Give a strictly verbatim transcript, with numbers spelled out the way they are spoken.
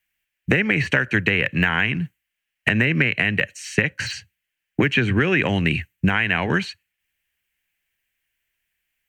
They may start their day at nine and they may end at six, which is really only nine hours.